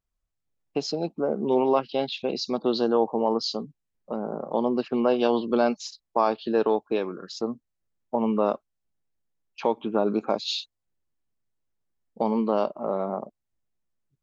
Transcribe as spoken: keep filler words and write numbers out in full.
Kesinlikle Nurullah Genç ve İsmet Özel'i okumalısın. Ee, onun dışında Yavuz Bülent Bakiler'i okuyabilirsin. Onun da çok güzel birkaç. Onun da